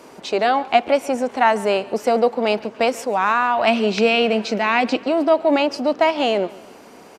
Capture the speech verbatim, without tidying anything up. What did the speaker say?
mutirão, é preciso trazer o seu documento pessoal, R G, identidade e os documentos do terreno.